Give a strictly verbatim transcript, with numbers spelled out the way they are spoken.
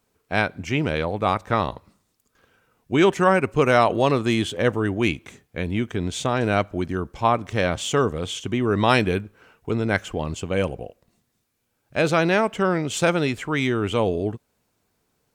at gmail dot com. We'll try to put out one of these every week, and you can sign up with your podcast service to be reminded when the next one's available. As I now turn seventy-three years old,